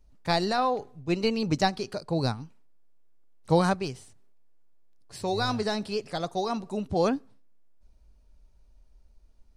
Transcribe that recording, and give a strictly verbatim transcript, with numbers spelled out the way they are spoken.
kalau benda ni berjangkit kat korang, korang habis. Seorang yeah. berjangkit, kalau korang berkumpul,